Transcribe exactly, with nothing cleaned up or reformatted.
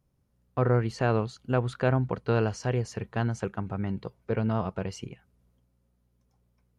Horrorizados, la buscaron por todas las áreas cercanas al campamento, pero no aparecía.